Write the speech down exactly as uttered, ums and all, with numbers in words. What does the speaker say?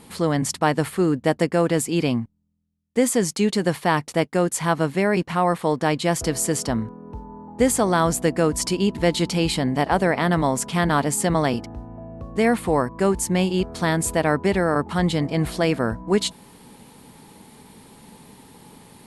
influenced by the food that the goat is eating. This is due to the fact that goats have a very powerful digestive system. This allows the goats to eat vegetation that other animals cannot assimilate. Therefore, goats may eat plants that are bitter or pungent in flavor, which